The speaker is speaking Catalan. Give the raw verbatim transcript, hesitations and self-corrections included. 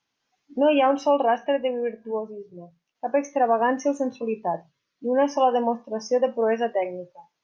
No hi ha un sol rastre de virtuosisme, cap extravagància o sensualitat, ni una sola demostració de proesa tècnica.